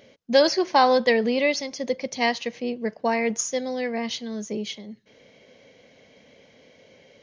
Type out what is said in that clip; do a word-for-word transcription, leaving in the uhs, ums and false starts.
Those who followed their leaders into the catastrophe required similar rationalization.